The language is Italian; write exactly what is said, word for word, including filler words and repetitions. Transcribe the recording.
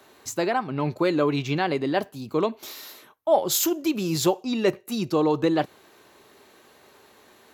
Instagram, non quella originale dell'articolo, ho suddiviso il titolo dell'articolo